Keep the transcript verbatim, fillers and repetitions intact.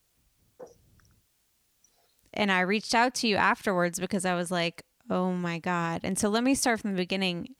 And I reached out to you afterwards because I was like, oh my God. And so let me start from the beginning.